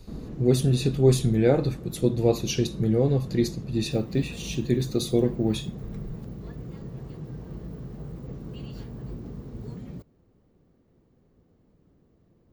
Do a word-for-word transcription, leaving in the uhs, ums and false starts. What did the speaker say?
восемьдесят восемь миллиардов пятьсот двадцать шесть миллионов триста пятьдесят тысяч четыреста сорок восемь.